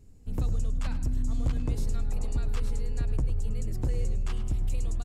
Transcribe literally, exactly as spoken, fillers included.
Fuck with no thoughts. I'm on a mission, I'm getting my vision, and I be thinking, and it's clear to me. Can't nobody